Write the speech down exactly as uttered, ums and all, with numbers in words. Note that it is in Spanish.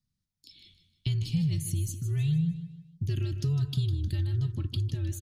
En Genesis, Rain derrotó a Kim, ganando por quinta vez